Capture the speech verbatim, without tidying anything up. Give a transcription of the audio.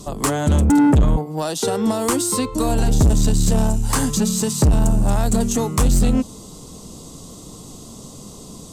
ran up the dough. I shot my wrist, it go like sha sha sha, sha sha sha. I got your bitch sing.